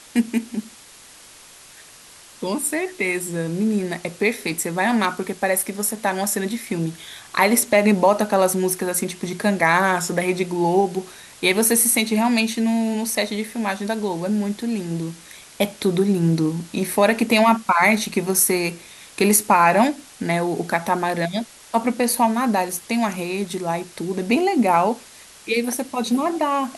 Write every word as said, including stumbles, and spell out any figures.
Com certeza, menina, é perfeito. Você vai amar, porque parece que você tá numa cena de filme. Aí eles pegam e botam aquelas músicas assim, tipo de cangaço, da Rede Globo. E aí você se sente realmente no, no set de filmagem da Globo. É muito lindo. É tudo lindo. E fora que tem uma parte que você, que eles param, né, o, o catamarã, só pro pessoal nadar. Eles têm uma rede lá e tudo. É bem legal. E aí você pode nadar.